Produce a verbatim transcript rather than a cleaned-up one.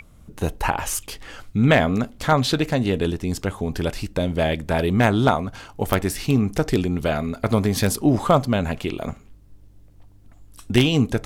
The Task. Men kanske det kan ge dig lite inspiration till att hitta en väg däremellan och faktiskt hinta till din vän att någonting känns oskönt med den här killen. Det är inte ett